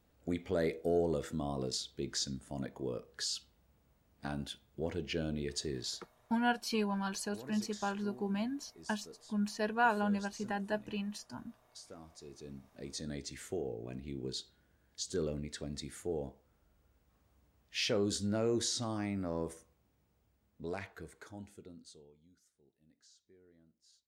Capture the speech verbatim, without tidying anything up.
We play all of Mahler's big symphonic works. And what a journey it is. Un arxiu amb els seus principals documents es conserva a la Universitat de Princeton. Started in eighteen eighty-four when he was still only twenty-four. Shows no sign of lack of confidence or youthful inexperience.